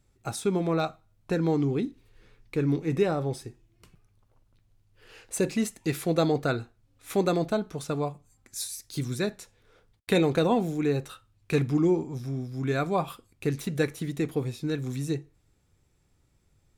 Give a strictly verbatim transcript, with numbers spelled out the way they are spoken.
à ce moment-là tellement nourries qu'elles m'ont aidé à avancer. Cette liste est fondamentale. Fondamentale pour savoir qui vous êtes, quel encadrant vous voulez être, quel boulot vous voulez avoir, quel type d'activité professionnelle vous visez.